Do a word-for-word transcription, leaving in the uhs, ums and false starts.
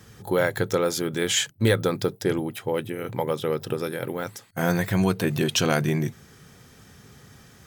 elköteleződés. Miért döntöttél úgy, hogy magadra öltöd az egyenruhát? Nekem volt egy családi indít.